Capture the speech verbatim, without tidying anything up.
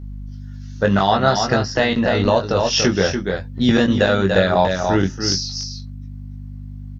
Bananas contain a lot of sugar, even though they are fruits.